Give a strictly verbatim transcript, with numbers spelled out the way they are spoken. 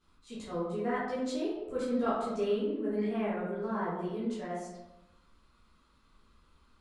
She told you that, did she? Put in Doctor Dean, with an air of lively interest.